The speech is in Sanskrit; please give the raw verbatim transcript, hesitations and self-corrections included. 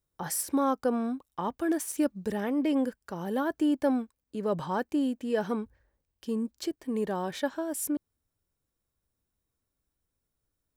अस्माकं आपणस्य ब्राण्डिङ्ग् कालातीतम् इव भाति इति अहं किञ्चित् निराशः अस्मि।